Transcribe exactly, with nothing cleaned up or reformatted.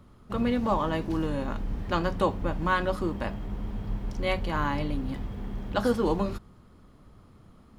ก็ไม่ได้บอกอะไรกูเลยอะหลังจากจบแบบม่านก็คือแบบแยกย้ายอะไรเงี้ยแล้วคือรู้สึกว่ามึง